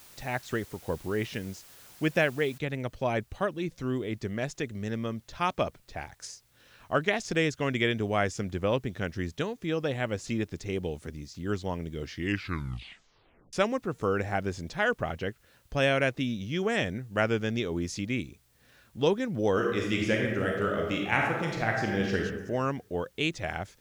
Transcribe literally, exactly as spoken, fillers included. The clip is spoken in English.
tax rate for corporations, with that rate getting applied partly through a domestic minimum top-up tax. Our guest today is going to get into why some developing countries don't feel they have a seat at the table for these years-long negotiations. Some would prefer to have this entire project play out at the U N rather than the O E C D. Logan Ward is the executive director of the African Tax Administration Forum, or A T A F,